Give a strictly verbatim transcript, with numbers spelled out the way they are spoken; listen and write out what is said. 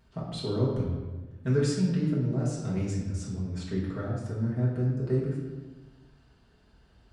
Shops were open, and there seemed even less uneasiness among the street crowds than there had been the day before.